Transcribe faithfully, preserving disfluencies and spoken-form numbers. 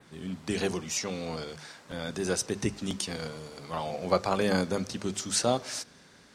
Une des révolutions, euh, euh, des aspects techniques. Euh, voilà, on va parler d'un petit peu de tout ça.